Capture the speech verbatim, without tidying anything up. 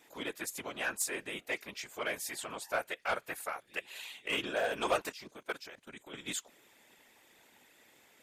cui le testimonianze dei tecnici forensi sono state artefatte, e il novantacinque per cento di quelli discussi